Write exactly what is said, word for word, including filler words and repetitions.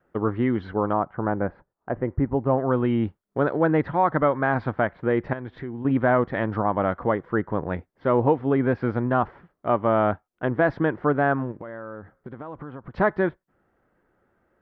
the reviews were not tremendous. I think people don't really... When when they talk about Mass Effect, they tend to leave out Andromeda quite frequently. So hopefully this is enough of a investment for them where the developers are protected.